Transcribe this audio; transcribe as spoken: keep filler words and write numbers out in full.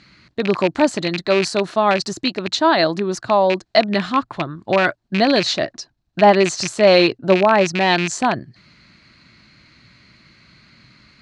Biblical precedent goes so far as to speak of a child who was called Ebne Hakwam, or Melishit, that is to say, the wise man's son.